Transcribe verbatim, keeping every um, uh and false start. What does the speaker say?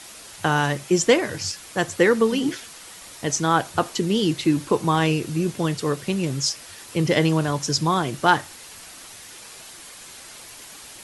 uh, is theirs. That's their belief. It's not up to me to put my viewpoints or opinions into anyone else's mind. But